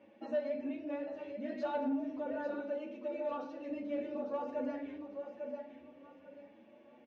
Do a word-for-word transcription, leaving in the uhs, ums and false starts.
एक रिंग है, ये चार्ज मूव कर रहा है, बताइए कितनी वेलोसिटी देने की रिंग को क्रॉस कर जाए।